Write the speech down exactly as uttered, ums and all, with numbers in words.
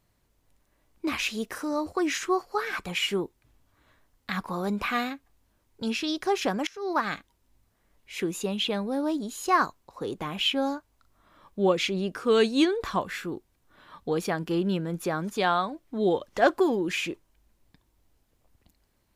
那是一棵会说话的树。阿果问他：“你是一棵什么树啊？”树先生微微一笑，回答说：“我是一棵樱桃树，我想给你们讲讲我的故事。”